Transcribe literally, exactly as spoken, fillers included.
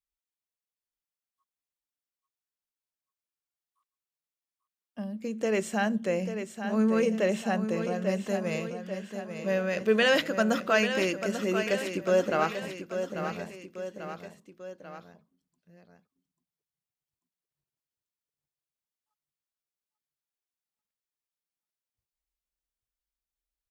Ah, qué interesante, muy, muy interesante. Realmente me, me- me- primera vez que conozco a alguien que, que se dedica a ese tipo de trabajo. De trabajo, de verdad.